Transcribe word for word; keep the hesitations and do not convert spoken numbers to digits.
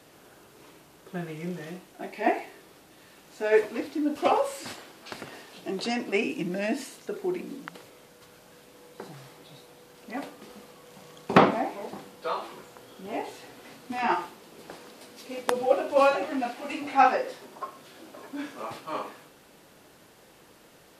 Plenty in there. Okay, so lift him across and gently immerse the pudding. Yep. Okay. Done. Yes. Now, keep the water boiling and the pudding covered. Uh-huh.